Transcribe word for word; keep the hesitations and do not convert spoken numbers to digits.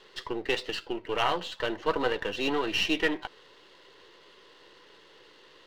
les conquestes culturals que en forma de casino eixiren